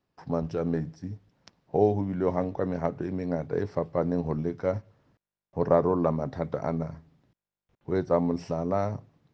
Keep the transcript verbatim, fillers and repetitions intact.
phumantshwa metsi ho ho bile ho nkwa mehato e mengata e fapaneng ho leka ho rarolla mathata ana. Ho etsa mohlala,